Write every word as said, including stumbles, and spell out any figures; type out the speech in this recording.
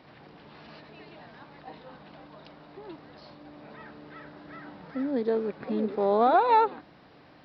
It really does look painful. Ah!